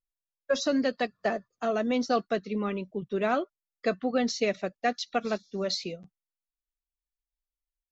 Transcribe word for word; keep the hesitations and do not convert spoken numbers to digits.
No s'han detectat elements del patrimoni cultural que puguen ser afectats per l'actuació.